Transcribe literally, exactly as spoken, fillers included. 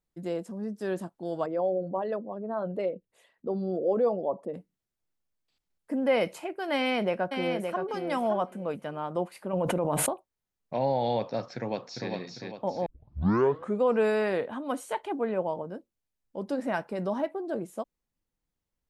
이제 정신줄을 잡고 막 영어 공부하려고 하긴 하는데 너무 어려운 것 같아. 근데 최근에 내가 그 네, 내가 삼 분 그 영어 삼 같은 거 있잖아. 너 혹시 그런 거 들어봤어? 어, 어, 나 들어봤지. 들어봤지. 어, 어. 그거를 한번 시작해 보려고 하거든? 어떻게 생각해? 너 해본 적 있어?